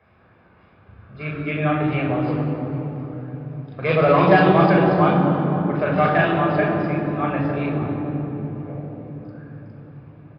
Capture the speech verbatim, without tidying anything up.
G, G B naught to G M also. Okay, for a long channel MOSFET it is one, but for a short channel MOSFET it is not necessarily one.